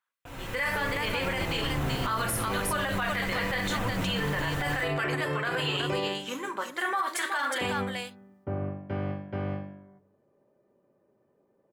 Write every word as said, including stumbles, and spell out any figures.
இந்திரா காந்தி நினைவிடத்தில் அவர் சுட்டுக் கொல்லப்பட்ட தினத்தன்று ஊற்றியிருந்த ரத்தக்கரை படிந்த புடவையை இன்னும் பத்திரமா வச்சிருக்காங்களே.